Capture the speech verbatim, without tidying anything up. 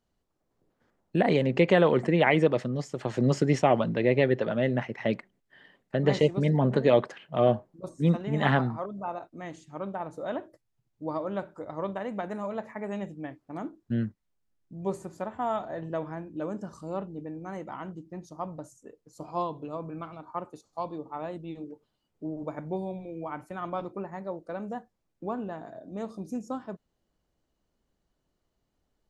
لا يعني كده كده لو قلت لي عايز ابقى في النص، ففي النص دي صعبه، انت كده كده بتبقى مايل ناحيه حاجه. فانت ماشي، شايف بص مين منطقي خليني، اكتر؟ اه بص مين خليني مين ه- اهم؟ هرد على، ماشي هرد على سؤالك، وهقول لك هرد عليك بعدين هقول لك حاجه تانية في دماغي، تمام؟ امم. بص بصراحه لو هن... لو انت خيرني بين ان انا يبقى عندي اتنين صحاب، بس صحاب اللي هو بالمعنى الحرفي صحابي وحبايبي و... وبحبهم وعارفين عن بعض كل حاجه والكلام ده، ولا مية وخمسين صاحب